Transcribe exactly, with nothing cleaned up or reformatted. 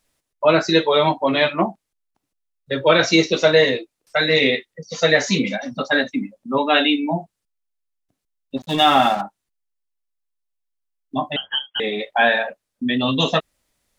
Ahora sí le podemos poner, ¿no? Ahora sí esto sale, sale, esto sale así, mira, esto sale así, mira. Logaritmo es una, ¿no? Eh, eh, menos dos